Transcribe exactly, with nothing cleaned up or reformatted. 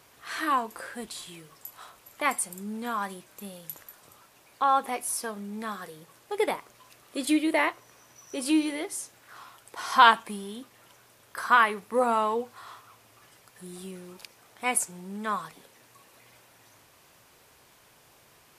How could you? That's a naughty thing. Oh, that's so naughty. Look at that. Did you do that? Did you do this? Puppy, Cairo, you. That's naughty.